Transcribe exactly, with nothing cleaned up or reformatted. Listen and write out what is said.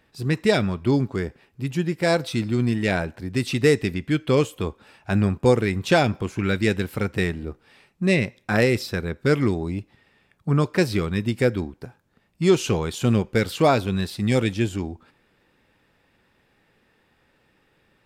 Smettiamo dunque di giudicarci gli uni gli altri, decidetevi piuttosto a non porre inciampo sulla via del fratello, né a essere per lui un'occasione di caduta. Io so e sono persuaso nel Signore Gesù